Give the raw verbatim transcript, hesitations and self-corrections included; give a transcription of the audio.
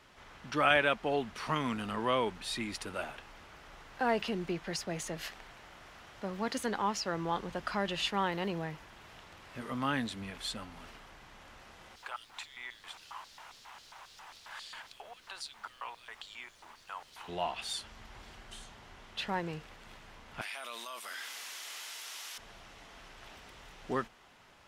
Dried up old prune in a robe sees to that. I can be persuasive. But what does an Oseram want with a Carja shrine anyway? It reminds me of someone. Gone two years now. But what does a girl like you know of loss? Try me. I had a lover. Worked